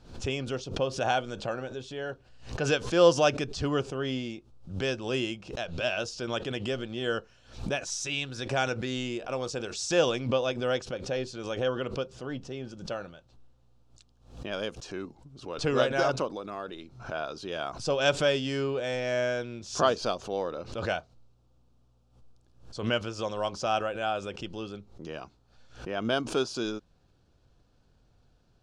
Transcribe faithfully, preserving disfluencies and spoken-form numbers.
teams are supposed to have in the tournament this year? Because it feels like a two or three bid league at best, and like in a given year, that seems to kind of be, I don't want to say they're ceiling, but like their expectation is like, hey, we're going to put three teams in the tournament. Yeah, they have two. Is what, two right, right now? That's what Lenardi has, yeah. So F A U and – probably South Florida. Okay. So Memphis is on the wrong side right now as they keep losing? Yeah. Yeah, Memphis is